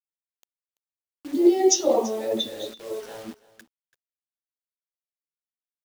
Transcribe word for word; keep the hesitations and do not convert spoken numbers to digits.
Для чого речеш, ботанка?